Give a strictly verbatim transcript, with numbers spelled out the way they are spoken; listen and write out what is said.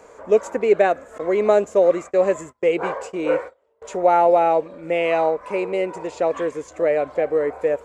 Looks to be about three months old. He still has his baby teeth. Chihuahua male came into the shelter as a stray on February fifth.